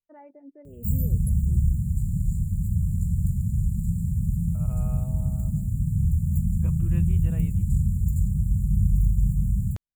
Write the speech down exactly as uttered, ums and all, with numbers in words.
Right answer A ही होगा, ए ही। Computer जी जरा easy